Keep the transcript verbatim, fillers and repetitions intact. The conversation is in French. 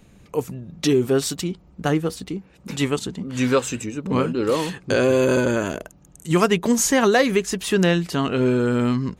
of Diversity. Diversity Diversity Diversity, c'est pas ouais. mal déjà. Hein. Euh, il y aura des concerts live exceptionnels. Tiens, euh,